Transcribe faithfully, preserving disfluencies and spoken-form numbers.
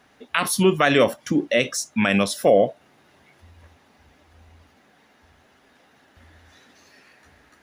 the absolute value of two x minus four